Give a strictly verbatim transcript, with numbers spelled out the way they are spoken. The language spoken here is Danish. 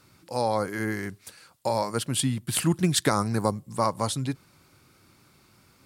og, øh, og hvad skal man sige, beslutningsgangene var, var, var sådan lidt